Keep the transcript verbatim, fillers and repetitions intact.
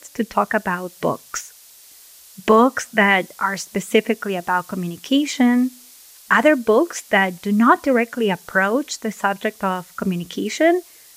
to talk about books. Books that are specifically about communication, other books that do not directly approach the subject of communication,